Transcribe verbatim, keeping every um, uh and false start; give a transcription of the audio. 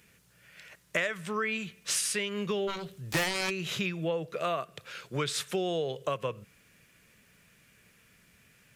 Every single day he woke up was full of a